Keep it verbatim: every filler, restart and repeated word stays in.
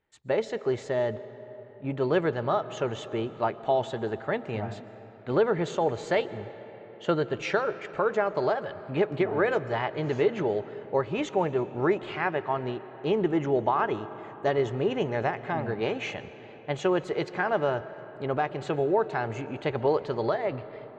It's basically said, you deliver them up, so to speak, like Paul said to the Corinthians, right. Deliver his soul to Satan so that the church, purge out the leaven, get, get rid of that individual, or he's going to wreak havoc on the individual body that is meeting there, that congregation. And so it's, it's kind of a, you know, back in Civil War times, you, you take a bullet to the leg,